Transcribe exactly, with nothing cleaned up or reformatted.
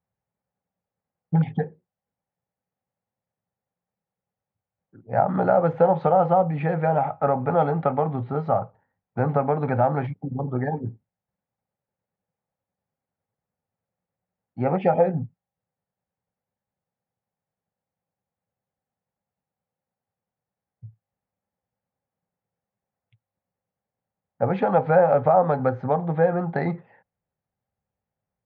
محت- يا عم لا، بس انا بصراحه صاحبي شايف يعني حق ربنا الانتر برضو تصعد. الانتر برضو كانت عامله شغل برضو جامد. يا باشا حلو. يا باشا انا فا- فاهمك، بس برضو فاهم انت ايه.